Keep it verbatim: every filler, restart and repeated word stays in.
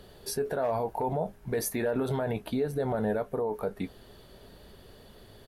Este trabajo como "vestir a los maniquíes de manera provocativa".